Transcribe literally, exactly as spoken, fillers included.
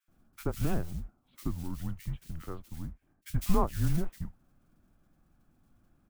That man, said Lord Winchelston craftily, is not your nephew.